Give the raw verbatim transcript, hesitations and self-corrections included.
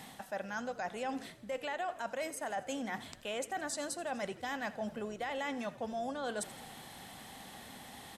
Fernando Carrión declaró a Prensa Latina que esta nación suramericana concluirá el año como uno de los